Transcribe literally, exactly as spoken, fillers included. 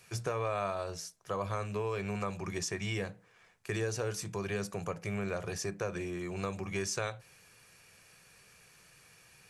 Estabas trabajando en una hamburguesería. Quería saber si podrías compartirme la receta de una hamburguesa.